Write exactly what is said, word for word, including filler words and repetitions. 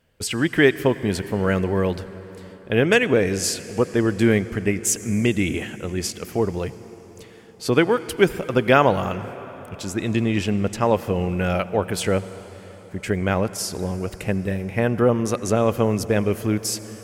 was to recreate folk music from around the world. And in many ways, what they were doing predates MIDI, at least affordably. So they worked with the gamelan, which is the Indonesian metallophone uh, orchestra, featuring mallets, along with kendang hand drums, xylophones, bamboo flutes,